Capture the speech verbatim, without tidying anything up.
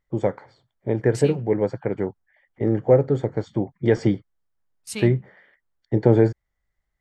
tú sacas. En el tercero Sí, vuelvo a sacar yo. En el cuarto sacas tú. Y así, sí. ¿sí? Entonces,